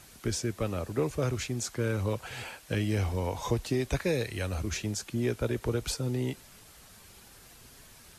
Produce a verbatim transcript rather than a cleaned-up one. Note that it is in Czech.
Pisy pana Rudolfa Hrušínského, jeho choti, také Jan Hrušínský je tady podepsaný.